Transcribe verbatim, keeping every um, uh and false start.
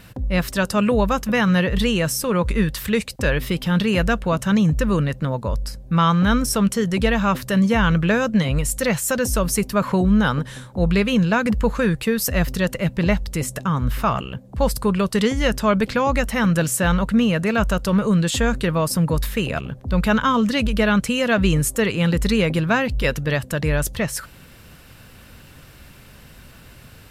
Efter att ha lovat vänner resor och utflykter fick han reda på att han inte vunnit något. Mannen, som tidigare haft en hjärnblödning, stressades av situationen och blev inlagd på sjukhus efter ett epileptiskt anfall. Postkodlotteriet har beklagat händelsen och meddelat att de undersöker vad som gått fel. De kan aldrig garantera vinster enligt regelverket, berättar deras press.